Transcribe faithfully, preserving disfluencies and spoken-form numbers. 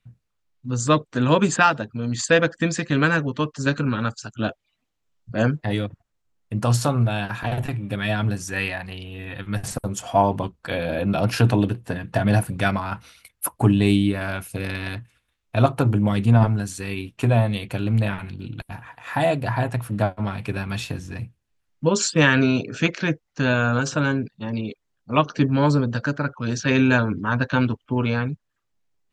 بالظبط، اللي هو بيساعدك، مش سايبك تمسك المنهج وتقعد تذاكر مع نفسك، لا. فاهم. ايوه. انت اصلا حياتك الجامعيه عامله ازاي يعني؟ مثلا صحابك، آه، الانشطه اللي بت- بتعملها في الجامعه، في الكليه، في علاقتك بالمعيدين عامله ازاي كده يعني؟ كلمني عن ال- حاجه حياتك في الجامعه كده ماشيه ازاي. بص يعني فكرة آه، مثلا يعني علاقتي بمعظم الدكاترة كويسة إلا ما عدا كام دكتور يعني.